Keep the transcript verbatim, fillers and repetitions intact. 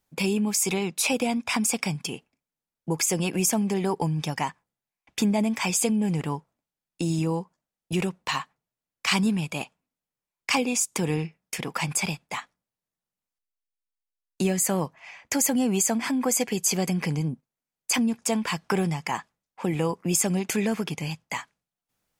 데이모스를 최대한 탐색한 뒤 목성의 위성들로 옮겨가 빛나는 갈색 눈으로 이오, 유로파, 가니메데, 칼리스토를 두루 관찰했다. 이어서 토성의 위성 한 곳에 배치받은 그는 착륙장 밖으로 나가 홀로 위성을 둘러보기도 했다.